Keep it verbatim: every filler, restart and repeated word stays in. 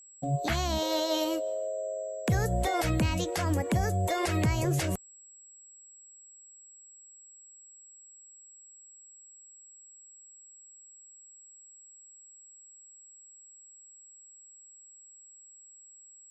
Yeah, tutu, nadie como tutu, no hay un sus.